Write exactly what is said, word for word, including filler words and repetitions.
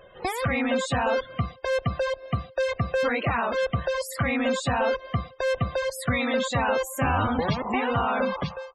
scream and shout, break out, scream and shout, scream and shout, sound the alarm.